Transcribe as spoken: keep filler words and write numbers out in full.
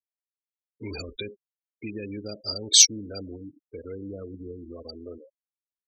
Imhotep pide ayuda a Anck-Su-Namun, pero ella huye y lo abandona.